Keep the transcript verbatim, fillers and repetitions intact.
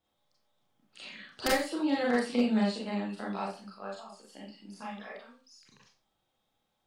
Players from University of Michigan and from Boston College also sent in signed items.